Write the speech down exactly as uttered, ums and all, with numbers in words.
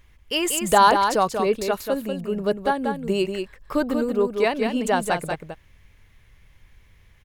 ਇਸ dark chocolate truffle ਦੀ ਗੁਣਵੱਤਾ ਨੂੰ ਦੇਖ ਖੁਦ ਨੂੰ ਰੋਕਿਆ ਨਹੀਂ ਜਾ ਸਕਦਾ।